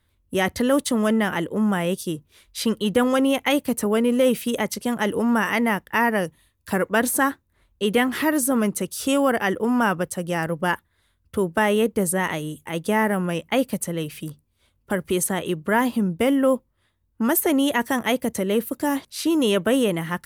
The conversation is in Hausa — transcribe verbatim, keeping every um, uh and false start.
Ya talaucin wannan al'umma yake? Shin idan wani ya aikata wani laifi a cikin al'umma ana ƙara karɓarsa? Idan har zamantakewar al'umma ba ta gyaru ba, to ba yadda za a yi a gyara mai aikata laifi. Farfesa Ibrahim Bello, masani akan aikata laifuka, shi ne ya bayyana haka.